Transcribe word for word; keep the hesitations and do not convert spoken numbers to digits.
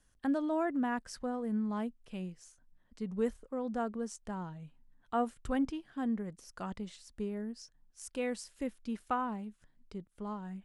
And the Lord Maxwell in like case did with Earl Douglas die. Of twenty hundred Scottish spears, scarce fifty-five did fly.